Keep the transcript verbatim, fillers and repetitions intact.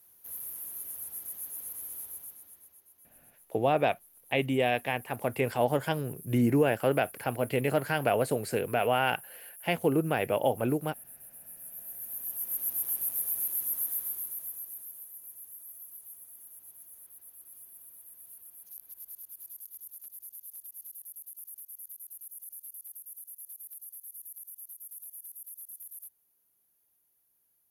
ผมว่าแบบไอเดียการทำคอนเทนต์เขาค่อนข้างดีด้วยเขาแบบทำคอนเทนต์ที่ค่อนข้างแบบว่าส่งเสริมแบบว่าให้คนรุ่นใหม่แบบออกมาลุกมา